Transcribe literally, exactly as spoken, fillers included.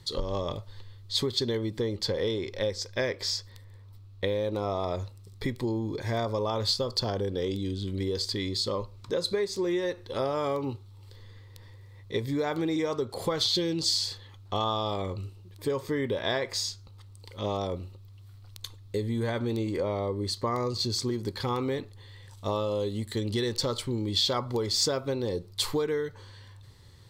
uh, switching everything to A X X, and uh, people have a lot of stuff tied into A Us and V S T. So that's basically it. Um, if you have any other questions, um, feel free to ask. Um, if you have any uh, response, just leave the comment. Uh, you can get in touch with me, Shopboy seven, at Twitter.